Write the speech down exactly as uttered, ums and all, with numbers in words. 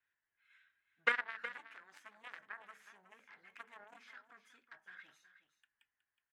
Bernadette a enseigné la bande dessinée à l'Académie Charpentier à Paris.